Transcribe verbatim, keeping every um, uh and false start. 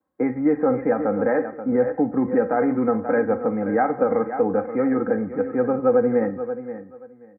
És llicenciat en Dret i és copropietari d'una empresa familiar de restauració i organització d'esdeveniments.